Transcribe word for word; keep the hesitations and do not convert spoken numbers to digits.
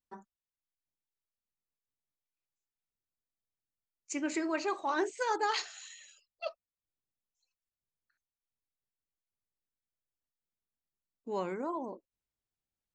这个水果是黄色的。果肉